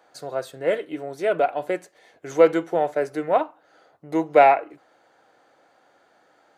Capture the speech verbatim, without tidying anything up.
façon rationnelle, ils vont se dire, bah, en fait, je vois deux points en face de moi, donc, bah,